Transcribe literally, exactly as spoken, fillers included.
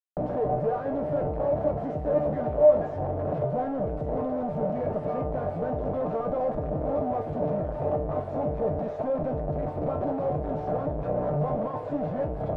Der eine Verkauf hat sich selbst gelohnt. Deine Betonungen sind dir das klingt, als wenn du gerade auf den Boden masturbierst. Achtung, die stellt den Kriegsplatten auf den Schrank. Was machst du jetzt?